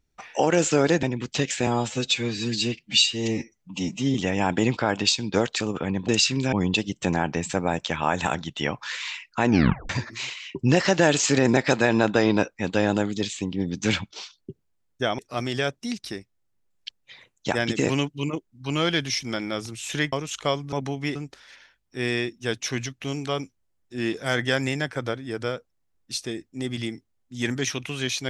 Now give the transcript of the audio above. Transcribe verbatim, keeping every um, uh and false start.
Orası öyle de hani bu tek seansla çözülecek bir şey de- değil ya. Yani benim kardeşim dört yıl hani bu şimdi boyunca gitti neredeyse, belki hala gidiyor. Hani ne kadar süre ne kadarına dayana- dayanabilirsin gibi bir durum. Ya ama ameliyat değil ki. Ya bir Yani de bunu bunu bunu öyle düşünmen lazım. Sürekli maruz kaldı ama bu bir e, ya çocukluğundan e, ergenliğine kadar ya da işte ne bileyim yirmi beş otuz yaşına